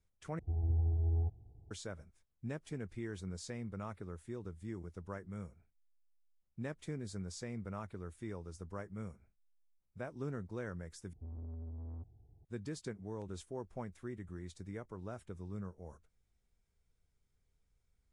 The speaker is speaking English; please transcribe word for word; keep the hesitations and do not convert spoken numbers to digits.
twenty-seventh. Neptune appears in the same binocular field of view with the bright moon. Neptune is in the same binocular field as the bright moon. That lunar glare makes the The distant world is four point three degrees to the upper left of the lunar orb.